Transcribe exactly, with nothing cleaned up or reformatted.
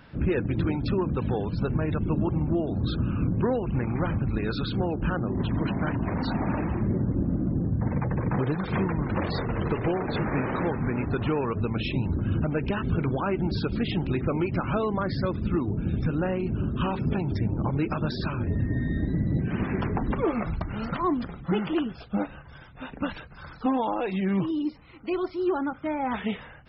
appeared between two of the boards that made up the wooden walls, broadening rapidly as a small panel was pushed backwards. Within a few moments, the boards had been caught beneath the jaw of the machine, and the gap had widened sufficiently for me to hurl myself through, to lay, half fainting, on the other side. Come, quickly! But who are you? Please, they will see you are not there.